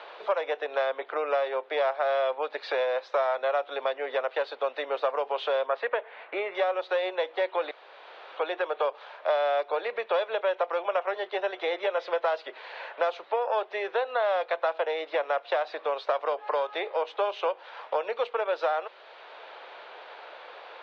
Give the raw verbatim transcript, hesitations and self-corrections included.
Φορά για την μικρούλα η οποία ε, βούτυξε στα νερά του λιμανιού για να πιάσει τον τίμιο σταυρό, όπως ε, μας είπε. Η ίδια άλλωστε είναι και κολλή. ασχολείται με το ε, κολύμπι, το έβλεπε τα προηγούμενα χρόνια και ήθελε και η ίδια να συμμετάσχει. Να σου πω ότι δεν ε, κατάφερε η ίδια να πιάσει τον σταυρό πρώτη, ωστόσο ο Νίκος Πρεβεζάνου